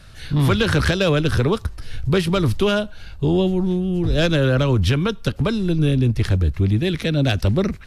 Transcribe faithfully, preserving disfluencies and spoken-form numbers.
في الاخر خلاوها لاخر وقت باش بلفتوها. هو انا راهو تجمدت قبل الانتخابات، ولذلك انا نعتبر